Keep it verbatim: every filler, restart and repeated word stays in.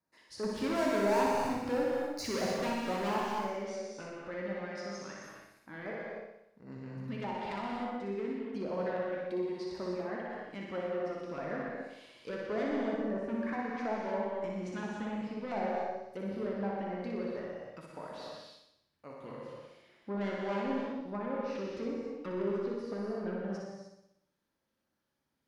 So Kira dragged Peter to affect the last days of Brandon Morris's life. Alright? Mm-hmm. We got Callan McDougan, the owner of McDougan's Tow Yard, and Brandon's employer. If Brandon was in some kind of trouble, and he's not saying he was, then he had nothing to do with it, of course. Of course. When Wyatt, Wyatt Schulte, a wasted son known as